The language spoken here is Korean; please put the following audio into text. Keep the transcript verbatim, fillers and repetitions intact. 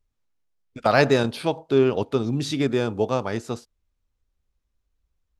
그 나라에 대한 추억들, 어떤 음식에 대한 뭐가 맛있었어.